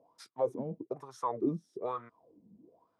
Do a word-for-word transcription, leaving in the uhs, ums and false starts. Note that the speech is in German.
Was auch interessant ist, ähm